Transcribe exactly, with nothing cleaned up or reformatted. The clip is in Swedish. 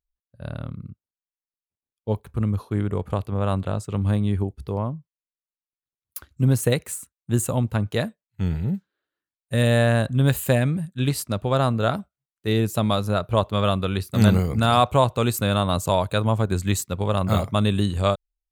Um, och på nummer sju då, prata med varandra. Så de hänger ihop då. Nummer sex, visa omtanke. Mm. Eh, nummer fem, lyssna på varandra. Det är samma så här, prata med varandra och lyssna. Men mm. när jag pratar och lyssnar är en annan sak. Att man faktiskt lyssnar på varandra. Ja. Att man är lyhörd.